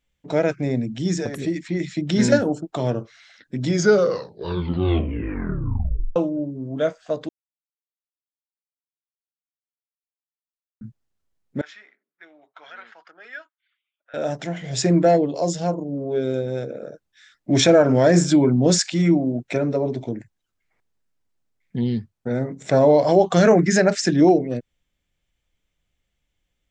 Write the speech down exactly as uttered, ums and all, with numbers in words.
القاهرة اتنين، الجيزة هتلاقي. في في في الجيزة مم. وفي القاهرة. الجيزة ولفة طول. ماشي. والقاهرة مم. الفاطمية آه، هتروح الحسين بقى والأزهر و... وشارع المعز والموسكي والكلام ده برضو كله. مم. فاهم؟ فهو هو القاهرة والجيزة نفس اليوم يعني.